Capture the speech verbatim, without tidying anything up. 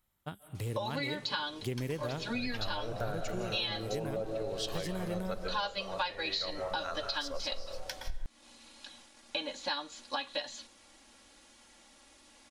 over your tongue or through your tongue and causing vibration of the tongue tip. And it sounds like this.